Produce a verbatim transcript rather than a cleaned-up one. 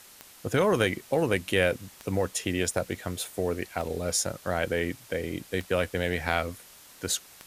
I think the older they older they get, the more tedious that becomes for the adolescent, right? They they they feel like they maybe have this